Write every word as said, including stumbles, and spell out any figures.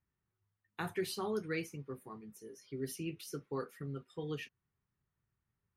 After solid racing performances, he received support from the Polish.